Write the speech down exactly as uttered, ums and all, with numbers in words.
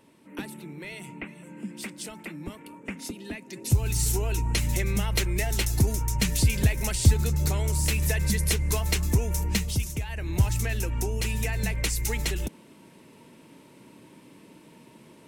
Ice cream man, she chunky monkey. She like the twirly swirly in my vanilla coupe. She like my sugar cone seeds, I just took off the roof. She got a marshmallow booty, I like to sprinkle.